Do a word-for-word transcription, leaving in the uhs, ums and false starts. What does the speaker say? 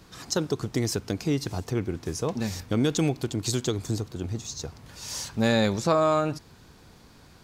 한참 또 급등했었던 케이지 바텍을 비롯해서 네. 몇몇 종목도 좀 기술적인 분석도 좀 해주시죠. 네, 우선